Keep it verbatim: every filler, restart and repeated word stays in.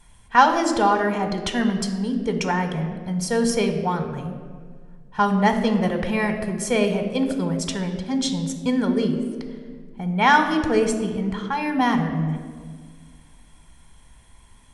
How his daughter had determined to meet the dragon and so save Wanli. How nothing that a parent could say had influenced her intentions in the least, and now he placed the entire matter in